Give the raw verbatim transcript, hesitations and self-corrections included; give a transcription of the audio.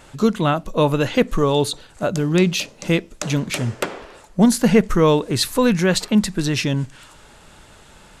Good lap over the hip rolls at the ridge hip junction. Once the hip roll is fully dressed into position,